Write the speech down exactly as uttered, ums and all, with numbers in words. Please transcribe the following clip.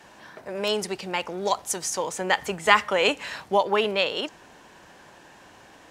It means we can make lots of sauce, and that's exactly what we need.